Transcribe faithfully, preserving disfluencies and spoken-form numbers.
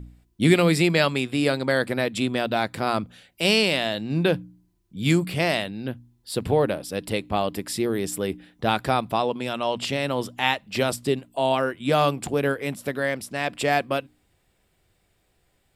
You can always email me, the young american at gmail dot com, and you can support us at take politics seriously dot com. Follow me on all channels at Justin R. Young, Twitter, Instagram, Snapchat, but